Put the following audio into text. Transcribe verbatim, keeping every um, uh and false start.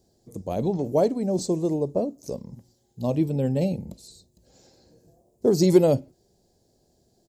the Bible, but why do we know so little about them? Not even their names. There was even a